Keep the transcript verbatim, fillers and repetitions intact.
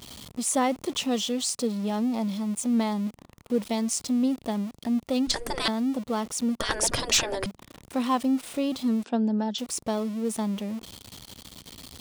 Beside the treasure stood a young and handsome man, who advanced to meet them, and thanked the man, the blacksmith, and the countryman, for having freed him from the magic spell he was under.